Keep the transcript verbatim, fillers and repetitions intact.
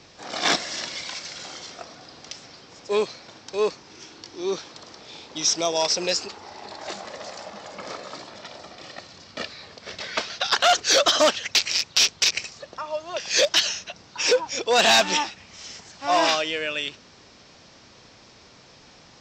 Ooh, ooh, ooh. You smell awesomeness? Oh, oh, look. What happened? Oh, you really...